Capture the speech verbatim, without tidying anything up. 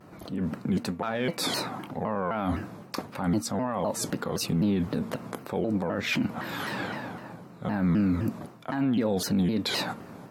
You need to buy it or uh, find it somewhere else because you need the full version. Um, and you also need